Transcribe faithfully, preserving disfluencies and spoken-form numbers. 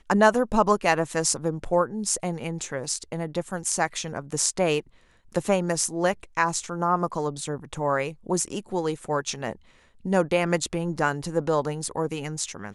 Another public edifice of importance and interest in a different section of the state, the famous Lick Astronomical Observatory, was equally fortunate, no damage being done to the buildings or the instruments.